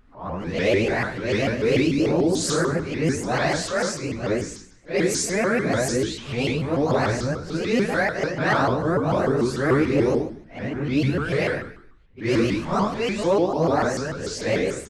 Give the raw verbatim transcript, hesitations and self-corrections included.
On the day after that faithful servant in his last resting place, a secret message came from Eliza to the effect that now her mother was very ill and would need her care. Billy promptly told Eliza to stay.